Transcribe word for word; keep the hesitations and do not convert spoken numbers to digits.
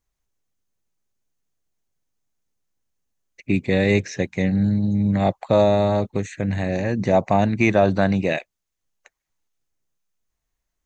ठीक है, एक सेकंड। आपका क्वेश्चन है, जापान की राजधानी क्या है?